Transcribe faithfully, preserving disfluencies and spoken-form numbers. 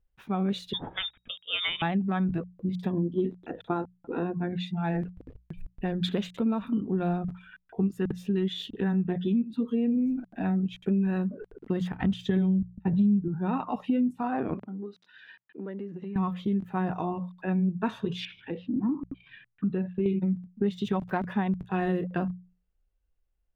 Man möchte reinbleiben, wenn es nicht darum geht, etwas, äh, sage ich mal, ähm, schlecht zu machen oder grundsätzlich ähm, dagegen zu reden. Ähm, ich finde, solche Einstellungen verdienen Gehör auf jeden Fall und man muss über diese Dinge auf jeden Fall auch ähm, sachlich sprechen. Ne? Und deswegen möchte ich auf gar keinen Fall, dass